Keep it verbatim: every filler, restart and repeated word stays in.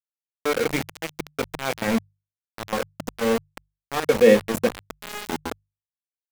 if you can't keep the pattern, uh, so part of it is that